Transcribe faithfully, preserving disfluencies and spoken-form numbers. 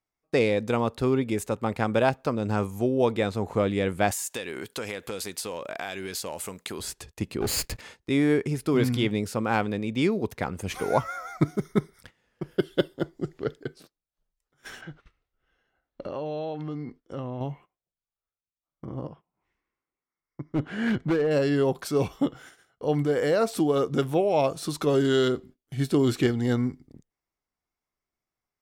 det är dramaturgiskt att man kan berätta om den här vågen som sköljer västerut och helt plötsligt så är U S A från kust till kust. Det är ju historieskrivning mm. som även en idiot kan förstå. Ja, men ja. Ja. Det är ju också, om det är så det var, så ska ju historieskrivningen